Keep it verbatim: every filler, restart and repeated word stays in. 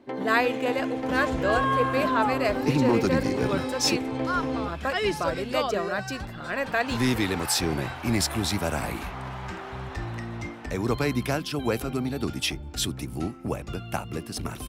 Light गेले उपरांत दर खेपे हांवें रेफ्रिजरेटर उगडचकीर म्हाका इबाडिल्ल्या जेवणाची घाण येताली. Vivi l'emozione in esclusiva Rai. Europei di calcio UEFA duemiladodici su tivù, web, tablet, smartphone.